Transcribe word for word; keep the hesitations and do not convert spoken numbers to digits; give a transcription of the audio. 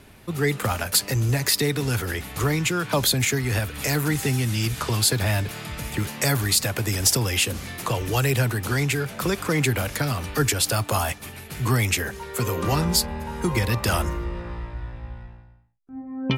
Great products and next-day delivery, Grainger helps ensure you have everything you need close at hand through every step of the installation. Call one eight hundred Grainger, click Grainger dot com, or just stop by. Grainger, for the ones who get it done.